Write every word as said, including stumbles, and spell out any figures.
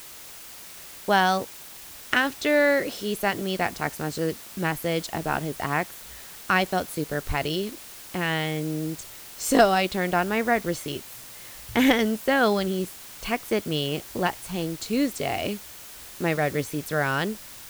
Well, after he sent me that text message message about his ex, I felt super petty, and so I turned on my read receipts. And so when he texted me, "Let's hang Tuesday," my read receipts were on,